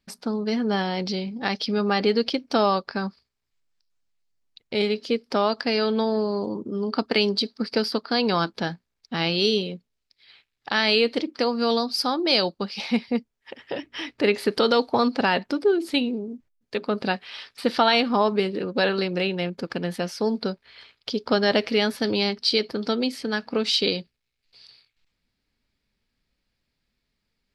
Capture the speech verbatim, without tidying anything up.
Tão verdade. Aqui meu marido que toca. Ele que toca, eu não nunca aprendi porque eu sou canhota. Aí, aí eu teria que ter um violão só meu, porque teria que ser todo ao contrário, tudo assim, ao contrário. Você falar em hobby, agora eu lembrei, né, tocando nesse assunto, que quando eu era criança minha tia tentou me ensinar crochê.